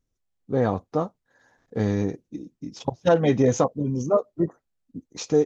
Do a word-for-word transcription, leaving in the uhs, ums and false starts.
Veyahut da, eee, i i sosyal medya hesaplarınızda bir, işte